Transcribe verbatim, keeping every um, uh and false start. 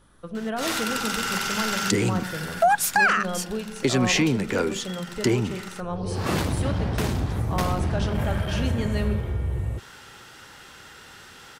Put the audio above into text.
Ding. What's that? It's a machine that goes ding.